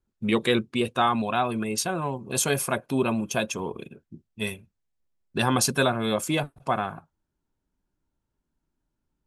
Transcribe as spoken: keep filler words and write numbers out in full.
Vio que el pie estaba morado y me dice, ah, no, eso es fractura, muchacho. Eh, eh, déjame hacerte las radiografías para,